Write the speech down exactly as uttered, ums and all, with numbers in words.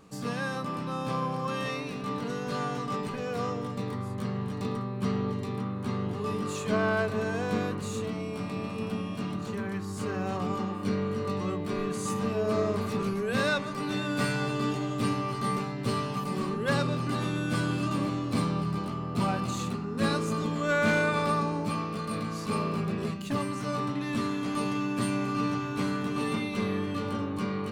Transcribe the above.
Try to change yourself, but we're still forever blue, forever blue, watching as the world slowly comes unglued.